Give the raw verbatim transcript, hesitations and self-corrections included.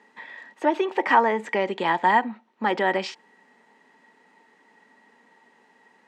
So I think the colours go together. My daughter